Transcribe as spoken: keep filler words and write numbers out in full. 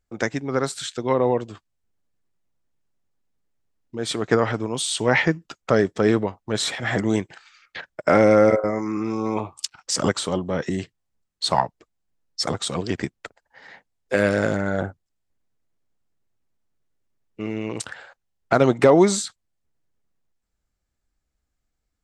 انت اكيد ما درستش تجارة برضه. ماشي، يبقى كده واحد ونص واحد. طيب طيبة، ماشي احنا حلوين. أم... اسألك سؤال بقى ايه صعب. اسألك سؤال غيتت. أه... مم، انا متجوز.